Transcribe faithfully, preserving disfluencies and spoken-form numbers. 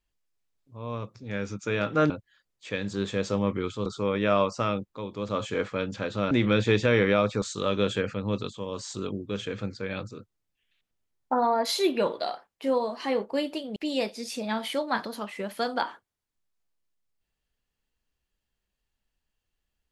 哦，原来是这样。那全职学生吗？比如说说要上够多少学分才算？你们学校有要求十二个学分，或者说十五个学分这样子？呃，是有的，就还有规定，你毕业之前要修满多少学分吧。